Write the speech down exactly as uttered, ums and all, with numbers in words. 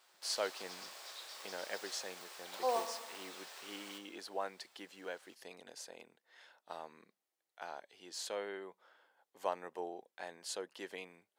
soak in, you know, every scene with him, because oh. he would he is one to give you everything in a scene. Um, uh, he is so vulnerable and so giving